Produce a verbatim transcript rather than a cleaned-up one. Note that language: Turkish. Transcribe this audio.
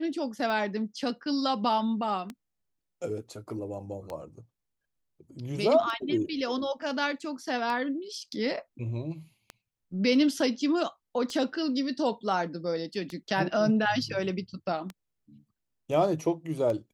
Bunu çok severdim. Çakıl'la Bambam. Evet, Çakıl'la Bambam vardı. Güzel. Benim annem bile onu o kadar çok severmiş ki hı hı. benim saçımı o Çakıl gibi toplardı böyle çocukken. Önden şöyle bir tutam. Yani çok güzel.